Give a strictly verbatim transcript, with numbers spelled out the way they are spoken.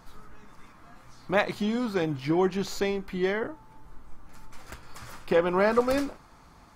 Matt Hughes and Georges Saint Pierre. Kevin Randleman,